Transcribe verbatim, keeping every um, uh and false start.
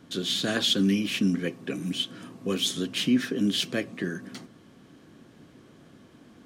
assassination victims was the chief inspector